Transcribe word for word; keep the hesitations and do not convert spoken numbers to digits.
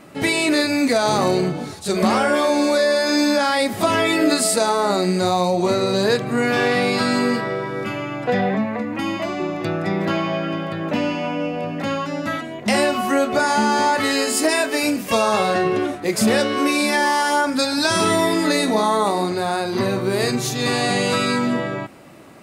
Been and gone. Tomorrow will I find the sun, or will it rain? Everybody's having fun, except me, I'm the lonely one. I live in shame.